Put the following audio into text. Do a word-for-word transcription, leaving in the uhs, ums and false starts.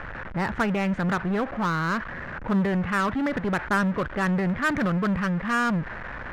และไฟแดงสำหรับเลี้ยวขวาคนเดินเท้าที่ไม่ปฏิบัติตามกฎการเดินข้ามถนนบนทางข้าม